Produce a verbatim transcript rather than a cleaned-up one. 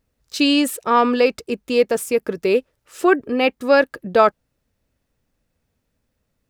cheese omelette इत्येतस्य कृते food network dot